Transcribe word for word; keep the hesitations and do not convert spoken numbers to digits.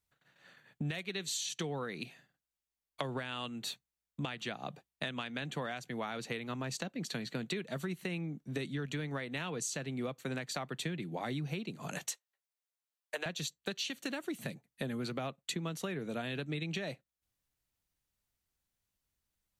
negative story around my job. And my mentor asked me why I was hating on my stepping stone. He's going, dude, everything that you're doing right now is setting you up for the next opportunity. Why are you hating on it? And that just, that shifted everything. And it was about two months later that I ended up meeting Jay.